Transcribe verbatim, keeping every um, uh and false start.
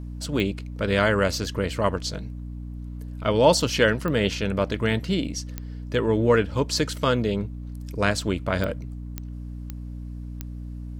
this week by the I R S's Grace Robertson. I will also share information about the grantees that were awarded Hope six funding last week by H U D.